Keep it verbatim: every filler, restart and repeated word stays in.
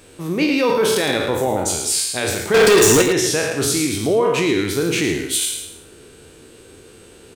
mediocre stand-up performances, as the Cryptids' latest set receives more jeers than cheers.